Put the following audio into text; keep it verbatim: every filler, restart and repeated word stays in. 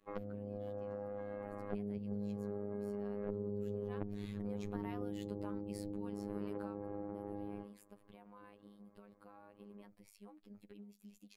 Лето едут сейчас в Русь, ну, мне очень понравилось, что там использовали как реалистов прямо и не только элементы съемки, ну типа именно стилистически.